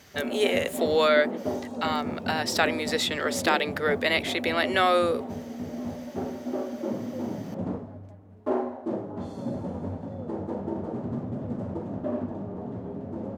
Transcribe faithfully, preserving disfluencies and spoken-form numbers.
um, yeah. for um, a starting musician or a starting group, and actually being like, no.